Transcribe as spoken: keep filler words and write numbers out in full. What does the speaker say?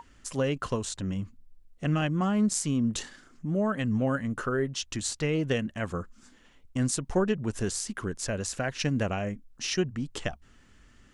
lay close to me, and my mind seemed more and more encouraged to stay than ever, and supported with a secret satisfaction that I should be kept.